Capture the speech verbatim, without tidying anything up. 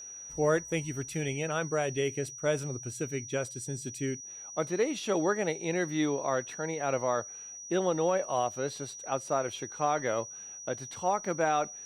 Port. Thank you for tuning in. I'm Brad Dacus, president of the Pacific Justice Institute. On today's show, we're going to interview our attorney out of our Illinois office, just outside of Chicago, uh, to talk about